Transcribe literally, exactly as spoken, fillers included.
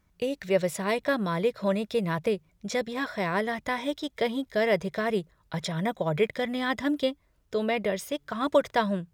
एक व्यवसाय का मालिक होने के नाते, जब यह ख़्याल आता है कि कहीं कर अधिकारी अचानक ऑडिट करने आ धमकें, तो मैं डर से काँप उठता हूँ।